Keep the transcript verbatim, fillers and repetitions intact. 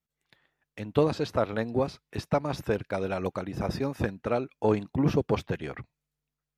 En todas estas lenguas está más cerca de la localización central o incluso posterior.